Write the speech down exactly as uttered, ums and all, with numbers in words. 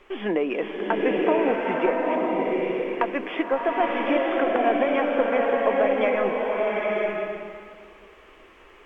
Ważne jest, aby pomóc dziecku, aby przygotować dziecko do radzenia sobie z ogarniającym